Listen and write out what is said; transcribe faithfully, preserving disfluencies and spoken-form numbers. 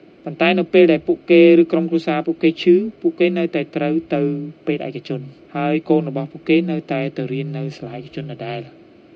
ប៉ុន្តែនៅពេលដែលពួកគេឬក្រុមគ្រួសារពួកគេឈឺពួកគេនៅតែត្រូវទៅពេទ្យឯកជនហើយកូនរបស់ពួកគេនៅតែទៅរៀននៅសាលាឯកជនដដែល